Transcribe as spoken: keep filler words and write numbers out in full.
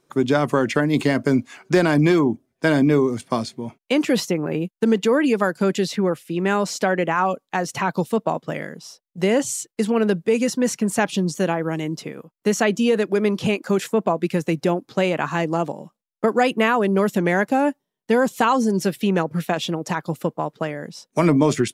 a job for our training camp. And then I knew, then I knew it was possible. Interestingly, the majority of our coaches who are female started out as tackle football players. This is one of the biggest misconceptions that I run into. This idea that women can't coach football because they don't play at a high level. But right now in North America, there are thousands of female professional tackle football players. One of the most